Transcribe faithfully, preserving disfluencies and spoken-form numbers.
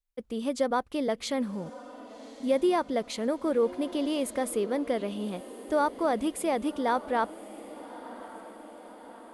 सकती है जब आपके लक्षण हो। यदि आप लक्षणों को रोकने के लिए इसका सेवन कर रहे हैं तो आपको अधिक से अधिक लाभ प्राप्त